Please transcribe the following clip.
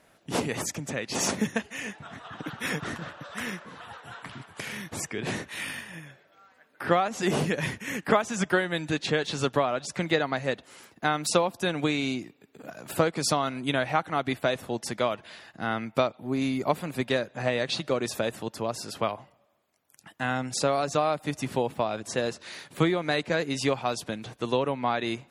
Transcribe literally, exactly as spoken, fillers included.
Yeah, it's contagious. It's good. Christ, yeah. Christ is a groom and the church is a bride. I just couldn't get it on my head. Um, so often we focus on, you know, how can I be faithful to God? Um, but we often forget, hey, actually God is faithful to us as well. Um, so Isaiah fifty-four five, it says, "For your maker is your husband, the Lord Almighty